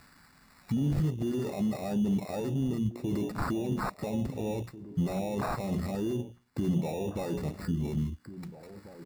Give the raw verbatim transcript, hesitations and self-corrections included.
Diese will an einem eigenen Produktionsstandort nahe Shanghai den Bau weiterführen.